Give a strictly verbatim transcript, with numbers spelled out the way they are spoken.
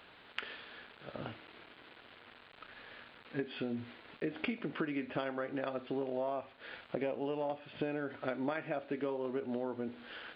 Uh, it's um, it's keeping pretty good time right now. It's a little off. I got a little off the center. I might have to go a little bit more of an